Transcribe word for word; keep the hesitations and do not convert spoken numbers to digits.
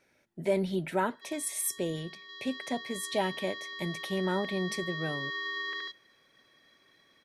Then he dropped his spade, picked up his jacket, and came out into the road.